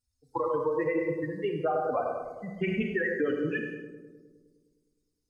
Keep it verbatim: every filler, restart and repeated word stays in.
Bu protokolde her ikisinin de imzası var. Siz teknik direktörsünüz.